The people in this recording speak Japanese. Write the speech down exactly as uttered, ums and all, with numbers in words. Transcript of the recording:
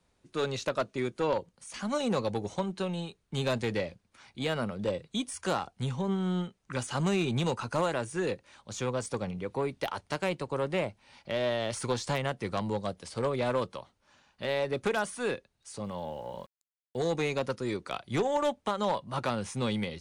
ことにしたかっていうと、寒いのが僕本当に苦手で嫌なので、いつか日本が寒いにもかかわらず、お正月とかに旅行行ってあったかいところで、えー、過ごしたいなっていう願望があって、それをやろうと。えー、で、プラス、その、欧米型というか、ヨーロッパのバカンスのイメージ。